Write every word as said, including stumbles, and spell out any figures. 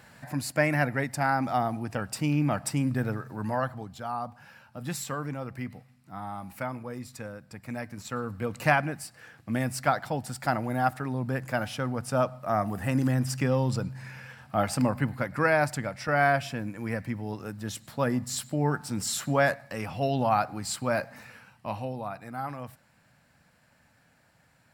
From Spain, I had a great time um, with our team. Our team did a remarkable job of just serving other people. Um, found ways to, to connect and serve, build cabinets. My man Scott Coltis kind of went after it a little bit, kind of showed what's up um, with handyman skills. And uh, some of our people cut grass, took out trash, and we had people that just played sports and sweat a whole lot. We sweat a whole lot. And I don't know if